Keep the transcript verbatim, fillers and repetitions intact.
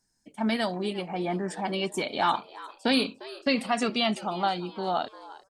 他没等吴懿给他研制出来那个解药，所以所以他就变成了一个